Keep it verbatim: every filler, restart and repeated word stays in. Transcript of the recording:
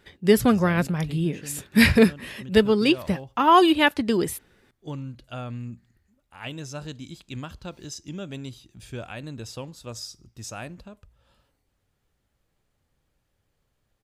This one grinds my gears. The belief that all you have to do is. Und ähm, eine Sache, die ich gemacht habe, ist immer, wenn ich für einen der Songs was designt habe,